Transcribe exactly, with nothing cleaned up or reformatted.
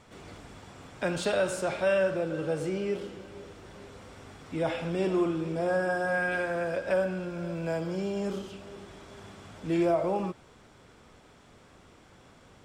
أنشأ السحاب الغزير يحمل الماء النمير ليعم